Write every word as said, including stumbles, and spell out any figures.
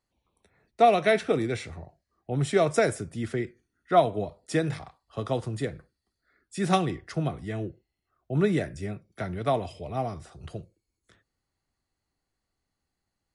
到了该撤离的时候，我们需要再次低飞，绕过尖塔和高层建筑，机舱里充满了烟雾，我们的眼睛感觉到了火辣辣的疼痛。